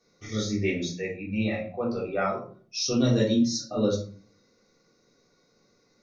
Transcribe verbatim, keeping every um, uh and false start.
Els residents de Guinea Equatorial són adherits a les